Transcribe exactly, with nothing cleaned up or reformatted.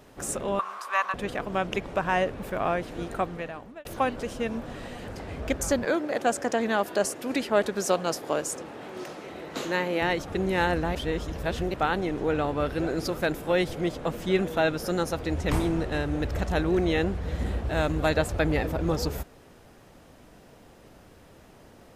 und werden natürlich auch immer im Blick behalten für euch, wie kommen wir da umweltfreundlich hin. Gibt es denn irgendetwas, Katharina, auf das du dich heute besonders freust? Naja, ich bin ja leidlich. Ich war schon Spanien-Urlauberin. Insofern freue ich mich auf jeden Fall besonders auf den Termin äh, mit Katalonien, ähm, weil das bei mir einfach immer so